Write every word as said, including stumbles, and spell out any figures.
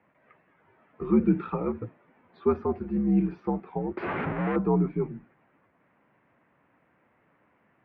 Rue de Traves, soixante-dix mille cent trente Mois-dans-le-Verroux